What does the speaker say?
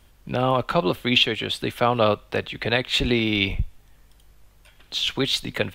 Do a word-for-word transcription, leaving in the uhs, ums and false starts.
Now, a couple of researchers, they found out that you can actually switch the configuration